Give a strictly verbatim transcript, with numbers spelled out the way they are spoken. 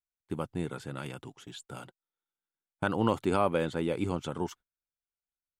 ottivat Niirasen ajatuksistaan. Hän unohti haaveensa ja ihonsa rus...